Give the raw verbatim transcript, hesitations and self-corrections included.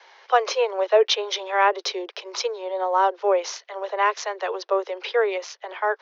Fantine, without changing her attitude, continued in a loud voice, and with an accent that was both imperious and heart